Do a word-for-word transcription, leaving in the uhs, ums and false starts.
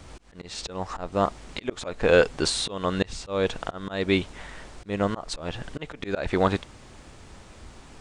and you still have that. It looks like uh, the sun on this side and maybe moon on that side, and you could do that if you wanted.